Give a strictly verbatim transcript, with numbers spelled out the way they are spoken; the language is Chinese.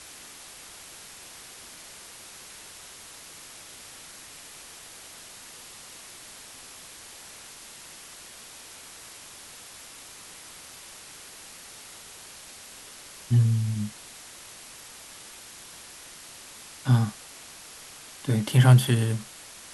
嗯。啊。对，听上去